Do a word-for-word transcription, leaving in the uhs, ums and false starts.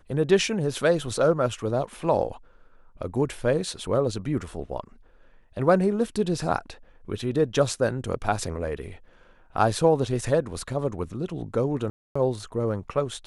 In addition, his face was almost without flaw, a good face as well as a beautiful one, and when he lifted his hat, which he did just then to a passing lady, I saw that his head was covered with little golden curls growing close to